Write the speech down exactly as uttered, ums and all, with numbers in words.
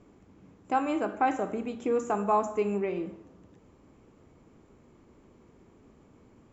tell me the price of B B Q Sambal Sting Ray